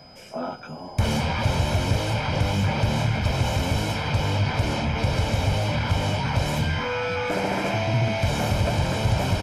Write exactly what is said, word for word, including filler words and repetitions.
Fuck off.